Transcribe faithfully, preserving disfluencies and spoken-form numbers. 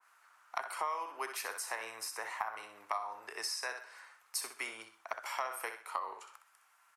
A code which attains the Hamming bound is said to be a perfect code.